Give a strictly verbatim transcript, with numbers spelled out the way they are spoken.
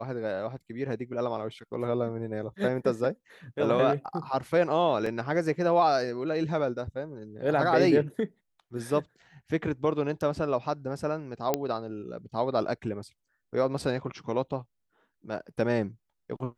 واحد غ... واحد كبير هيديك بالقلم على وشك، اقول له يلا من هنا يلا، فاهم انت ازاي؟ يلا اللي هو حبيبي. حرفيا اه، لان حاجه زي كده هو بيقول ايه الهبل ده، فاهم؟ لان حاجه العب بعيد يا عاديه. ابني. بالظبط. فكره برضو ان انت مثلا لو حد مثلا متعود عن ال... متعود على الاكل مثلا، ويقعد مثلا ياكل شوكولاته، ما... تمام، ياكل